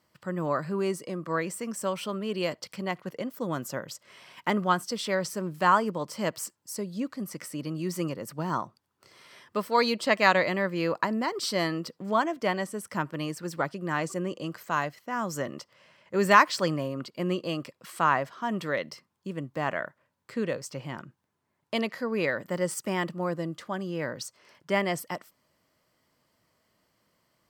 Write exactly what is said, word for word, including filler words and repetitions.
entrepreneur who is embracing social media to connect with influencers and wants to share some valuable tips so you can succeed in using it as well. Before you check out our interview, I mentioned one of Dennis's companies was recognized in the Inc five thousand. It was actually named in the Inc five hundred. Even better. Kudos to him. In a career that has spanned more than twenty years, Dennis at